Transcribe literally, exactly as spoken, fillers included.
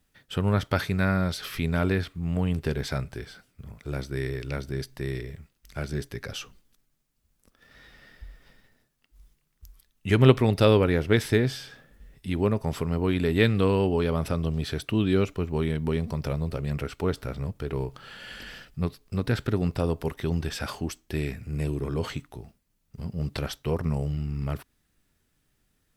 Son unas páginas finales muy interesantes, ¿no? Las de, las de este, las de este caso. Yo me lo he preguntado varias veces y bueno, conforme voy leyendo, voy avanzando en mis estudios, pues voy, voy encontrando también respuestas, ¿no? Pero ¿no, no te has preguntado por qué un desajuste neurológico, ¿no? Un trastorno, un mal